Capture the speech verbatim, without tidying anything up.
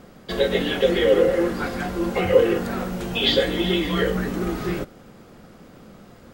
Estrategia de oro. Valor y sacrificio.